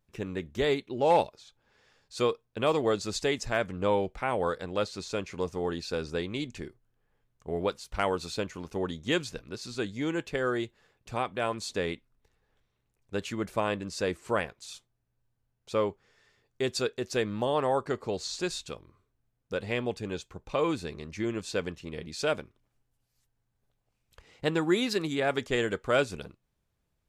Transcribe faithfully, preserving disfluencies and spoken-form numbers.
can negate laws. So, in other words, the states have no power unless the central authority says they need to, or what powers the central authority gives them. This is a unitary, top-down state that you would find in, say, France. So, it's a it's a monarchical system that Hamilton is proposing in June of seventeen eighty-seven. And the reason he advocated a president